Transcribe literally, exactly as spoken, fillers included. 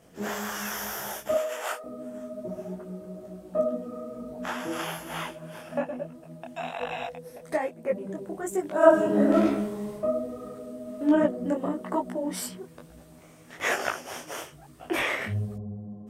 Kahit ganito po kasi mahal naman ko po siya.